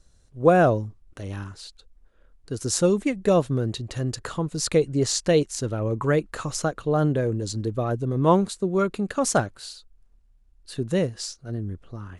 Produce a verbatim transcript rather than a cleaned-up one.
"Well," they asked, "does the Soviet government intend to confiscate the estates of our great Cossack landowners and divide them amongst the working Cossacks?" To this Lenin replied,